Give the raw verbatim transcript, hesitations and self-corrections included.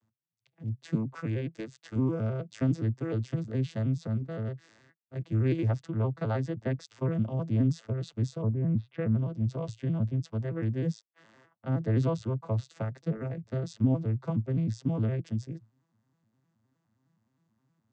too creative to uh, translate literal translations, and uh, like you really have to localize a text for an audience, for a Swiss audience, German audience, Austrian audience, whatever it is. Uh, there is also a cost factor, right? Uh, smaller companies, smaller agencies